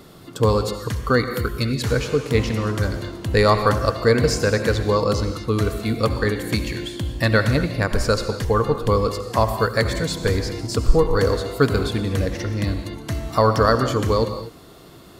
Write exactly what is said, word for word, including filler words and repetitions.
Toilets are great for any special occasion or event. They offer an upgraded aesthetic as well as include a few upgraded features. And our handicap accessible portable toilets offer extra space and support rails for those who need an extra hand. Our drivers are well